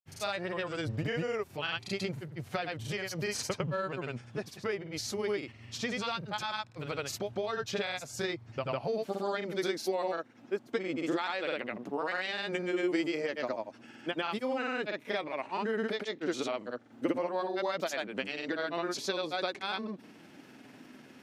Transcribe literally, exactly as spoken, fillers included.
Excited over this beautiful nineteen fifty-five G M C Suburban. This baby sweet. She's on top of a sport chassis. The, the whole frame is Explorer. This baby drives like a brand new vehicle. Now, if you want to check out one hundred pictures of her, go to our website at Vanguard Motor Sales dot com.